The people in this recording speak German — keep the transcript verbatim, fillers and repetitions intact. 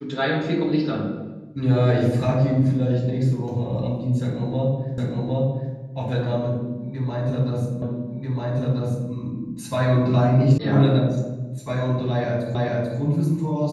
Gut, drei und vier kommt nicht an. Ja, ich frage ihn vielleicht nächste Woche am Dienstag nochmal, sag noch mal, ob er damit gemeint hat, dass gemeint hat, dass mm, zwei und drei nicht oder Ja. dass zwei und drei als, als Grundwissen voraus.